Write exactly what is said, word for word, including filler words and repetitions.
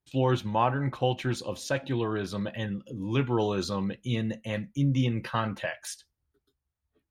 explores modern cultures of secularism and liberalism in an Indian context.